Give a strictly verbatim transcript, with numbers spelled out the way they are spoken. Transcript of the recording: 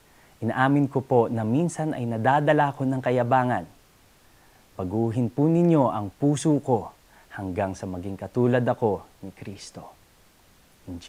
Inaamin ko po na minsan ay nadadala ko ng kayabangan. Baguhin po ninyo ang puso ko hanggang sa maging katulad ako ni Kristo. In